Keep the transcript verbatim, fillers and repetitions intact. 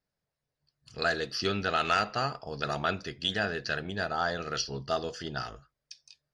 La elección de la nata o de la mantequilla determinará el resultado final.